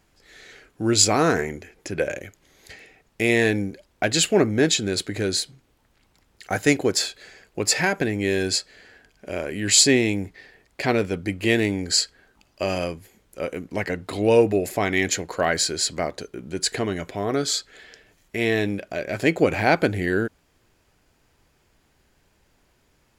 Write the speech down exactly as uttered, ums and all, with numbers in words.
resigned today. And I just want to mention this because I think what's what's happening is uh, you're seeing kind of the beginnings of uh, like a global financial crisis about to, that's coming upon us. And I, I think what happened here